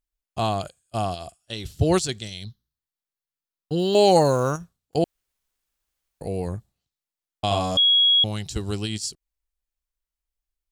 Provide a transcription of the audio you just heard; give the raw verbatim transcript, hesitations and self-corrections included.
uh, uh, a Forza game, or or or uh, going to release